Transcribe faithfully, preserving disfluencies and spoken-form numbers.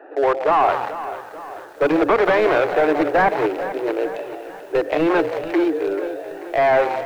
for God. But in the book of Amos, that is exactly the image that Amos chooses as